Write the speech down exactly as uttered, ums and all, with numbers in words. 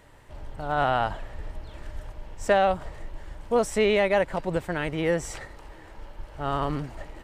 Uh, so we'll see. I got a couple different ideas. Um,